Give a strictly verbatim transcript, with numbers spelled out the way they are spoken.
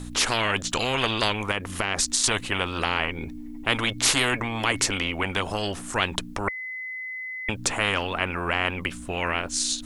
charged all along that vast circular line, and we cheered mightily when the whole front broke tail and ran before us.